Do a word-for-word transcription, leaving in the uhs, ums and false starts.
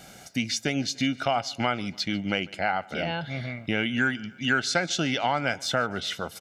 these things do cost money to make happen. Yeah. Mm-hmm. You know, you're you're essentially on that service for